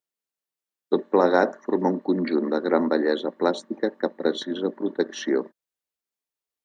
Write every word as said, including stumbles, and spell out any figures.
Tot plegat forma un conjunt de gran bellesa plàstica que precisa protecció.